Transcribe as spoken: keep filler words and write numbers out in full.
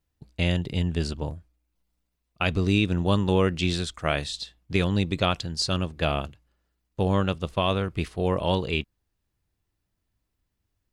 and invisible. I believe in one Lord Jesus Christ, the only begotten Son of God, born of the Father before all ages,